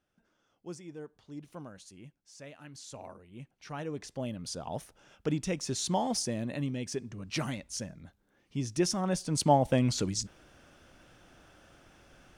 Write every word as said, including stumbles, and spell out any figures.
was either plead for mercy, say, I'm sorry, try to explain himself, but he takes his small sin and he makes it into a giant sin. He's dishonest in small things, so he's...